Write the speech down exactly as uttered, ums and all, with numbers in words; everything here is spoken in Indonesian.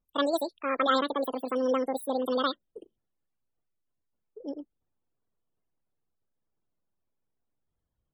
keren juga sih, uh, pada akhirnya kita bisa terus-terusan mengundang turis dari mancanegara ya. Mm-hmm.